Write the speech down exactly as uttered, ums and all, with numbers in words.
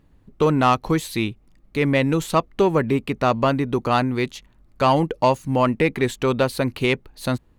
ਤੋਂ ਨਾਖੁਸ਼ ਸੀ ਕਿ ਮੈਨੂੰ ਸਭ ਤੋਂ ਵੱਡੀ ਕਿਤਾਬਾਂ ਦੀ ਦੁਕਾਨ ਵਿੱਚ "ਕਾਉਂਟ ਆਫ਼ ਮੋਂਟੇ ਕ੍ਰਿਸਟੋ" ਦਾ ਸੰਖੇਪ ਸੰਸ